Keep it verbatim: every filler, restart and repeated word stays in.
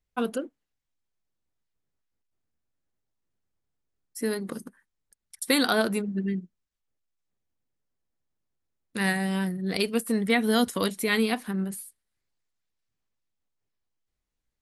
حاضر. سيبك بقى. فين الآراء دي من زمان؟ آه لقيت بس إن في اعتراض فقلت يعني أفهم بس.